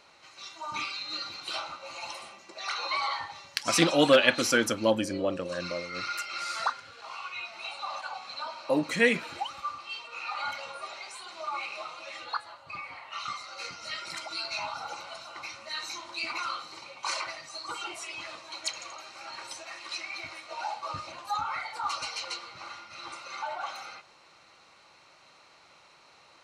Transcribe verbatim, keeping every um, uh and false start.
I've seen all the episodes of Lovelies in Wonderland, by the way. Okay.